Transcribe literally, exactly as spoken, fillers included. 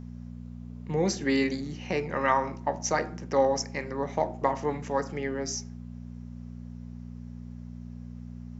Most rarely hang around outside the doors and will hog bathroom for its mirrors.